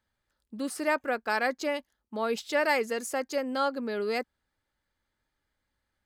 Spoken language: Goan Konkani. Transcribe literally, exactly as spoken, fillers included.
दुसऱ्या प्रकाराचें मॉइस्चरायझर्साचे नग मेळूं येत?